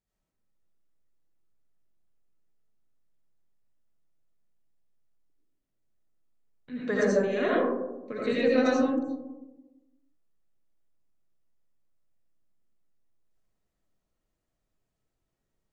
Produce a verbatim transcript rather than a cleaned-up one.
¿Pensaría? ¿Por qué? ¿Qué pasó?